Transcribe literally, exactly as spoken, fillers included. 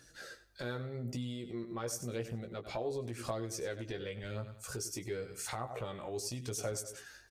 Ähm, die meisten rechnen mit einer Pause und die Frage ist eher, wie der längerfristige Fahrplan aussieht. Das heißt,